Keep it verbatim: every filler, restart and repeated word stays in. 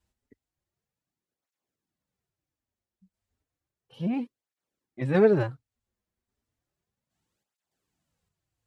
¿Qué? ¿Es de verdad?